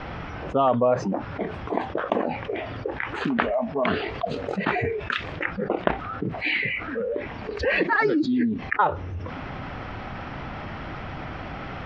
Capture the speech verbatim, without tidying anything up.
Sawa basi. Kuja hapa. Ai. Ah.